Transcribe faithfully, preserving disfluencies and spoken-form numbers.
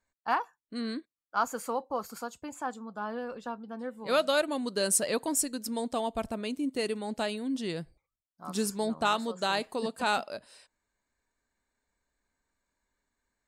É? Uhum. Nossa, eu sou o oposto. Só de pensar de mudar já me dá nervoso. Eu adoro uma mudança. Eu consigo desmontar um apartamento inteiro e montar em um dia. Nossa, desmontar, não, não mudar assim. E colocar...